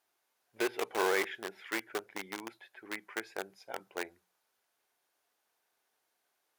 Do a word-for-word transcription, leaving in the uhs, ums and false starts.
This operation is frequently used to represent sampling.